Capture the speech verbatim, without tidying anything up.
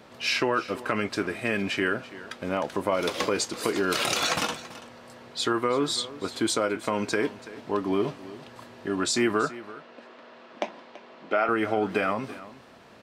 short of coming to the hinge here, and that will provide a place to put your servos with two-sided foam tape or glue, your receiver, battery hold down,